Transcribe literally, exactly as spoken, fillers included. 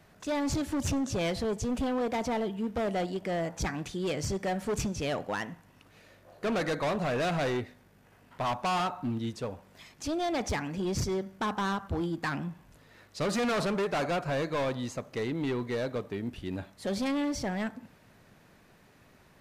既然是父亲节，所以今天為大家預備了一個講題，也是跟父親節有關。今日嘅講題呢係爸爸唔易做。今天的講題是爸爸不易當。首先呢，我想俾大家睇一個二十幾秒嘅一個短片啊。首先呢，想讓